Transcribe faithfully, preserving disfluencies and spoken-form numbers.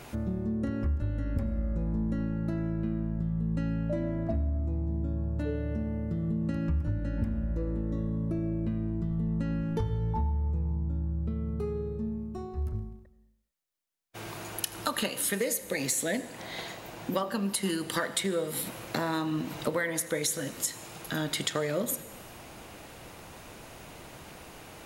Okay, for this bracelet, welcome to part two of um, awareness bracelet uh, tutorials.